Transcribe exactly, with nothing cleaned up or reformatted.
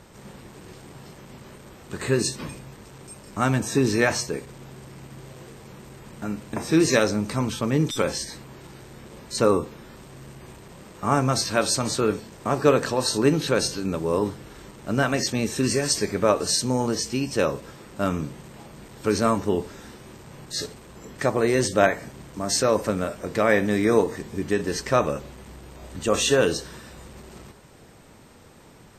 Because I'm enthusiastic. And enthusiasm comes from interest. So I must have some sort of, I've got a colossal interest in the world, and that makes me enthusiastic about the smallest detail. Um, for example, a couple of years back, myself and a, a guy in New York who did this cover, Josh Schurz,